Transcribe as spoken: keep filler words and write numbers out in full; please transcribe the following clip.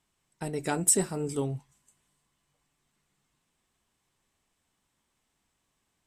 Eine ganze Handlung.